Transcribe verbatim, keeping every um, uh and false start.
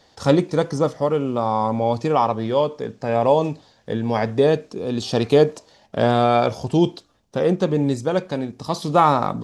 تخليك تركز بقى في حوار ال- مواتير العربيات، الطيران، المعدات، الشركات، آه، الخطوط. فانت بالنسبه لك كان التخصص ده